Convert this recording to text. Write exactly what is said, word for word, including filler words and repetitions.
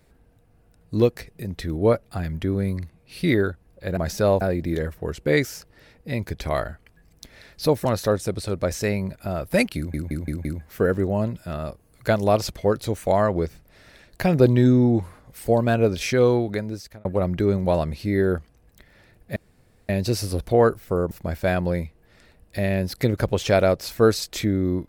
look into what I'm doing here at myself, Al Udeid Air Force Base in Qatar. So I want to start this episode by saying uh, thank you, you, you, you for everyone. Uh, gotten a lot of support so far with kind of the new format of the show. Again, this is kind of what I'm doing while I'm here. And, and just a support for my family. And let's give a couple of shout outs. First to